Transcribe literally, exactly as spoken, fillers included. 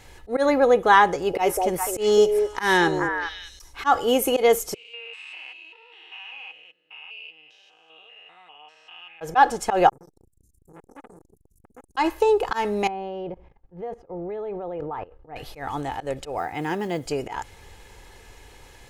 Really, really glad that you guys can see um, how easy it is to. I was about to tell y'all. I think I made this really, really light right here on the other door, and I'm going to do that.